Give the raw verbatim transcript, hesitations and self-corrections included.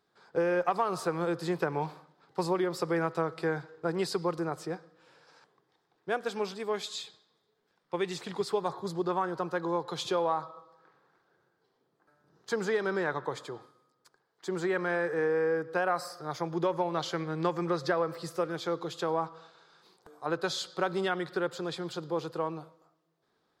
Yy, awansem tydzień temu pozwoliłem sobie na takie, na niesubordynację. Miałem też możliwość powiedzieć w kilku słowach ku zbudowaniu tamtego kościoła, czym żyjemy my jako Kościół. Czym żyjemy teraz, naszą budową, naszym nowym rozdziałem w historii naszego Kościoła, ale też pragnieniami, które przynosimy przed Boży Tron.